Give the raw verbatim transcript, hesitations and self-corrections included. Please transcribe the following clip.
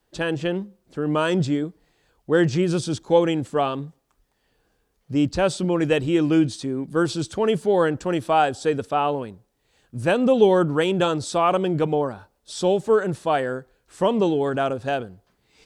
attention to remind you where Jesus is quoting from, the testimony that he alludes to. Verses twenty-four and twenty-five say the following. Then the Lord rained on Sodom and Gomorrah sulfur and fire from the Lord out of heaven.